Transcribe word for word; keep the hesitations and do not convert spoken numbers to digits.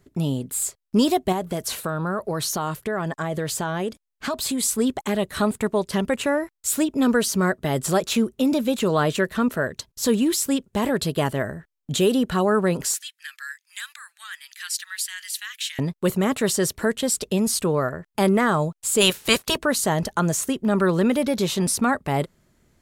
needs. Need a bed that's firmer or softer on either side? Helps you sleep at a comfortable temperature? Sleep Number Smart Beds let you individualize your comfort, so you sleep better together. J D Power ranks Sleep Number number one in customer satisfaction with mattresses purchased in-store. And now, save fifty percent on the Sleep Number Limited Edition Smart Bed